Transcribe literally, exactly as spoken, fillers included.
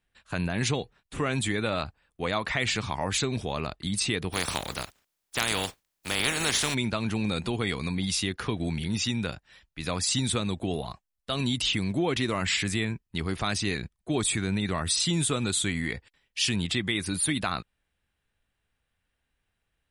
很难受，突然觉得我要开始好好生活了，一切都会好的，加油！每个人的生命当中呢，都会有那么一些刻骨铭心的、比较心酸的过往。当你挺过这段时间，你会发现过去的那段心酸的岁月，是你这辈子最大的